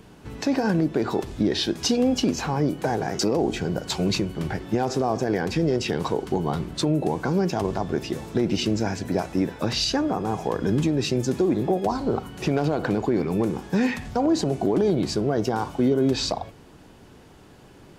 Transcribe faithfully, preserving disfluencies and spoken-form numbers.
这个案例背后也是经济差异带来择偶权的重新分配。你要知道，在两千年前后，我们中国刚刚加入 W T O， 内地薪资还是比较低的，而香港那会儿人均的薪资都已经过万了。听到这儿，可能会有人问了，哎，那为什么国内女生外嫁会越来越少？